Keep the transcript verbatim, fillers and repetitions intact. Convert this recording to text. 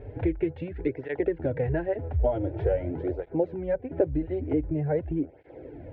kit के chief executive का कहना है मौसमियाती तब्दीली एक नहायत ही